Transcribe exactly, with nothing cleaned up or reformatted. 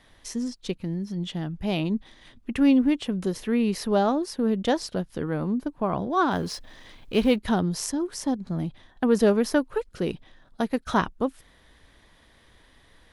chickens, and champagne, between which of the three swells who had just left the room the quarrel was. It had come so suddenly, and was over so quickly, like a clap of